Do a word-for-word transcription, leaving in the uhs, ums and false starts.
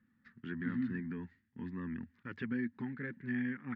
že by nám to niekto oznámil. A tebe konkrétne